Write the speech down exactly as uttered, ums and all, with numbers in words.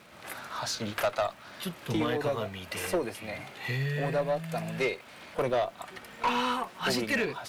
走り方ちょっと前かがみでそうですねオーダーがあったのでこれがああ走ってる